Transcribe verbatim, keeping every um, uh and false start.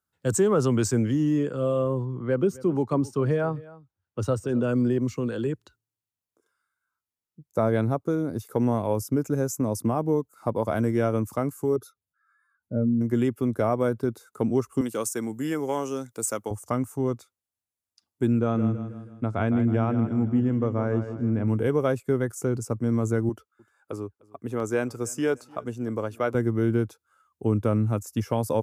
Erzähl mal so 'n bisschen, wie äh, wer bist du? Wo kommst du her? Was hast du in deinem Leben schon erlebt? Darian Happel, ich komme aus Mittelhessen, aus Marburg, habe auch einige Jahre in Frankfurt, ähm, gelebt und gearbeitet, komme ursprünglich aus der Immobilienbranche, deshalb auch Frankfurt. Bin dann nach einigen Jahren im Immobilienbereich in den M und A-Bereich gewechselt. Das hat mir immer sehr gut also, hat mich immer sehr interessiert, habe mich in dem Bereich weitergebildet und dann hat sich die Chance